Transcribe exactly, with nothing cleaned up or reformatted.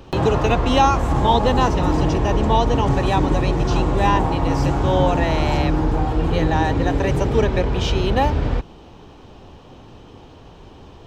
Idroterapia Modena, siamo una società di Modena, operiamo da venticinque anni nel settore delle attrezzature per piscine.